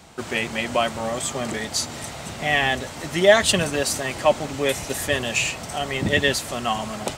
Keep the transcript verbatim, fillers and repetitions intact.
bait made by Burrow Swim Baits. And the action of this thing, coupled with the finish, I mean, it is phenomenal.